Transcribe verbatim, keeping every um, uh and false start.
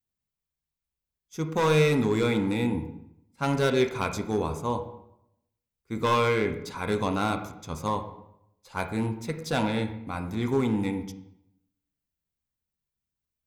슈퍼에 놓여있는 상자를 가지고 와서 그걸 자르거나 붙여서 작은 책장을 만들고 있는 중.